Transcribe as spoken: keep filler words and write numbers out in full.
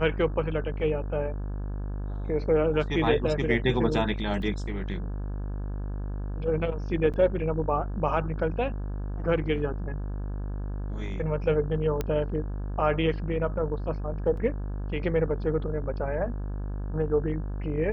घर के ऊपर से लटक के जाता है कि उसको उसके रस्सी भाई देता है, उसके फिर बेटे रस्सी को से वो बचाने के लिए, आरडीएक्स के बेटे को। जो है ना रस्सी देता है, फिर है ना वो बा, बाहर निकलता है, घर गिर जाता है। वही फिर मतलब एक दिन ये होता है, फिर आरडीएक्स भी है ना अपना गुस्सा शांत करके, ठीक है मेरे बच्चे को तूने बचाया है, तुमने जो भी किए